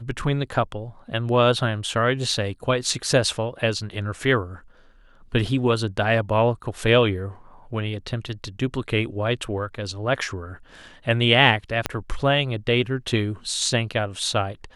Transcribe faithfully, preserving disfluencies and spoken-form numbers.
between the couple and was, I am sorry to say, quite successful as an interferer, but he was a diabolical failure when he attempted to duplicate White's work as a lecturer, and the act, after playing a date or two, sank out of sight.